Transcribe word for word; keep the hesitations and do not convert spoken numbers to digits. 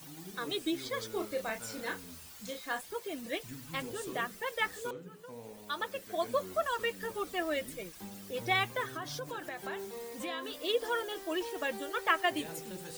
আমি বিশ্বাস করতে পারছি না যে স্বাস্থ্য কেন্দ্রে একজন ডাক্তার দেখানোর জন্য আমাকে কতক্ষণ অপেক্ষা করতে হয়েছে। এটা একটা হাস্যকর ব্যাপার যে আমি এই ধরনের পরিষেবার জন্য টাকা দিচ্ছি।